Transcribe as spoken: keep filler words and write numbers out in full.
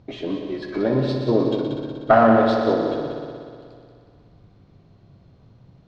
Is Glenys Thornton, Baroness Thornton.